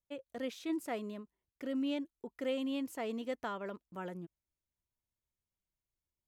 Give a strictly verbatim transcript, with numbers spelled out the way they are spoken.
Russian സൈന്യം Crimean Ukrainian സൈനിക താവളം വളഞ്ഞു.